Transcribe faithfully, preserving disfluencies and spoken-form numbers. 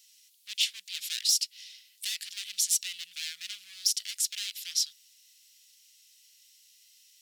which would be a first. That could let him suspend environmental rules to expedite fossil